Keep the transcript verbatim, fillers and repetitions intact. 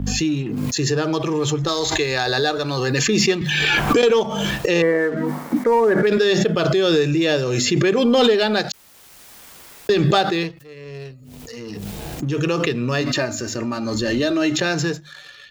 si, si se dan otros resultados que a la larga nos beneficien, pero eh, todo depende de este partido del día de hoy. Si Perú no le gana de empate, eh, eh, yo creo que no hay chances, hermanos, ya, ya no hay chances.